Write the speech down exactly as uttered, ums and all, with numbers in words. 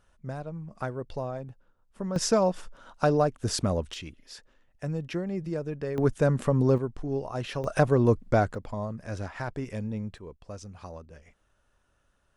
"Madam," I replied, "for myself, I like the smell of cheese, and the journey the other day with them from Liverpool I shall ever look back upon as a happy ending to a pleasant holiday."